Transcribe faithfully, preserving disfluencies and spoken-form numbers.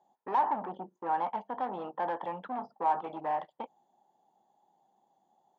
La competizione è stata vinta da trentuno squadre diverse